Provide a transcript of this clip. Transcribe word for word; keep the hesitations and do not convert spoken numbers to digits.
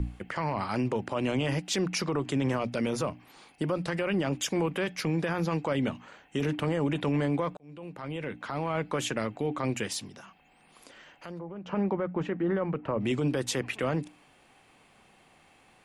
평화, 안보, 번영의 핵심 축으로 기능해왔다면서 이번 타결은 양측 모두의 중대한 성과이며 이를 통해 우리 동맹과 공동 방위를 강화할 것이라고 강조했습니다. 한국은 천구백구십일 년부터 미군 배치에 필요한